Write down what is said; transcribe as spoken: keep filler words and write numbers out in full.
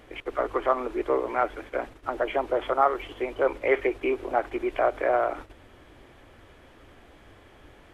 Deci pe parcursul anului viitor urmează să angajăm personalul și să intrăm efectiv în activitatea